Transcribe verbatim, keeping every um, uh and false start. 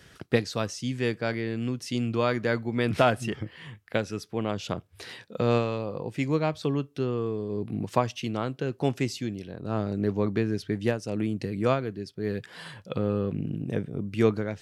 persuasive care nu țin doar de argumentație, ca să spun așa. O figură absolut fascinantă, Confesiunile, da? Ne vorbesc despre viața lui interioară, despre biografia